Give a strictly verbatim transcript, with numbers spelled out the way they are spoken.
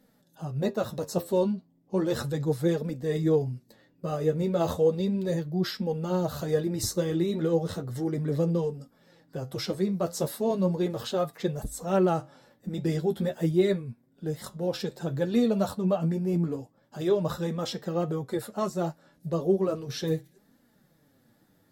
המתח בצפון הולך וגובר מדי יום. בימים האחרונים נהרגו שמונה חיילים ישראלים לאורך הגבול עם לבנון. והתושבים בצפון אומרים עכשיו, כשנסראללה מביירות מאיים לכבוש את הגליל, אנחנו מאמינים לו. היום אחרי מה שקרה בעוקף עזה, ברור לנו ש...